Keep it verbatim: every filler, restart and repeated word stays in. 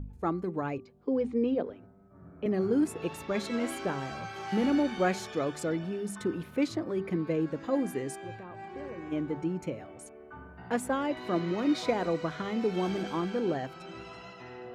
from the right who is kneeling. In a loose expressionist style, minimal brush strokes are used to efficiently convey the poses without filling in the details. Aside from one shadow behind the woman on the left,